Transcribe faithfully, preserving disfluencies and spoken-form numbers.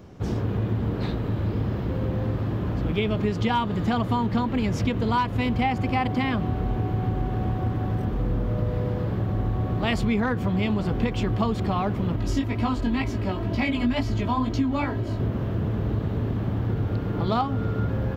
So he gave up his job with the telephone company and skipped the Light Fantastic out of town. Last we heard from him was a picture postcard from the Pacific coast of Mexico containing a message of only two words. Hello?